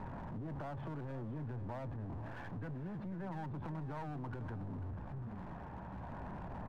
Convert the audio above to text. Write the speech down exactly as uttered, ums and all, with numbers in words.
یہ تاثر ہے، یہ جذبات ہیں. جب یہ چیزیں ہوں تو سمجھ جاؤ وہ مکر کرنی ہے.